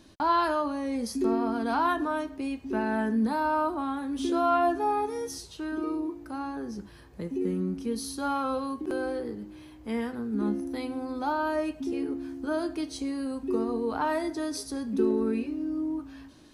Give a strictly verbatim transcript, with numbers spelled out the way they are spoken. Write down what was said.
I always thought I might be bad, now I'm sure that it's true, 'cause I think you're so good, and I'm nothing like you. Look at you go, I just adore you.